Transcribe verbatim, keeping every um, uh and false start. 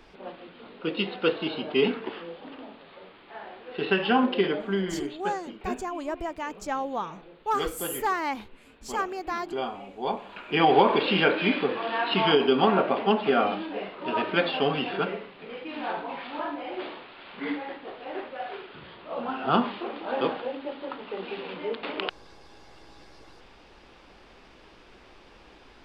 Petite spasticité. C'est cette jambe qui est le plus spastique. 请问大家我要不要跟他交往？哇塞！下面大家 Là on voit et on voit que si j'appuie, si je demande là par contre, il y a les réflexes sont vifs. Hein. Voilà. Stop.